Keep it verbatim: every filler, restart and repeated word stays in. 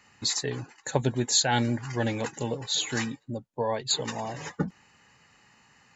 These two, covered with sand, running up the little street in the bright sunlight.